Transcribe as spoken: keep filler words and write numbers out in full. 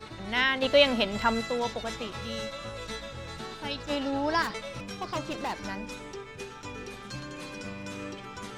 หน้านี่ก็ยังเห็นทำตัวปกติดีใครจะรู้ล่ะว่าเขาคิดแบบนั้น